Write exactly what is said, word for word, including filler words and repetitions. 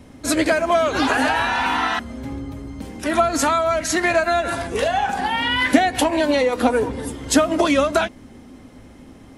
맞습니까, 여러분? 이번 사월 십일에는 대통령의 역할을 정부 여당